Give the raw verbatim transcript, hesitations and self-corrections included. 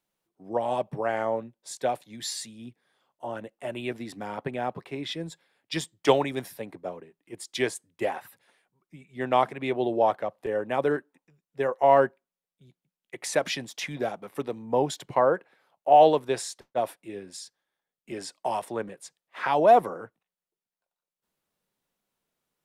raw brown stuff you see on any of these mapping applications, just don't even think about it. It's just death. You're not going to be able to walk up there. Now, there, there are exceptions to that, but for the most part, all of this stuff is, is off limits. However,